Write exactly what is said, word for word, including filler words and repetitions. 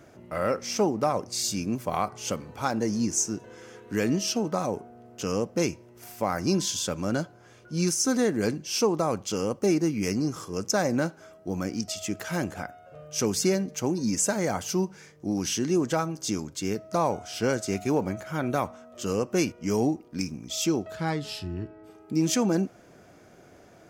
而受到刑罚审判的意思。人受到责备反应是什么呢？以色列人受到责备的原因何在呢？我们一起去看看。首先从以赛亚书五十六章九节到十二节给我们看到责备由领袖开始。领袖们